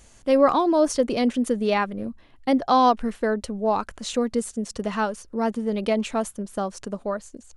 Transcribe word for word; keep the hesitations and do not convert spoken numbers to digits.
They were almost at the entrance of the avenue, and all preferred to walk the short distance to the house rather than again trust themselves to the horses.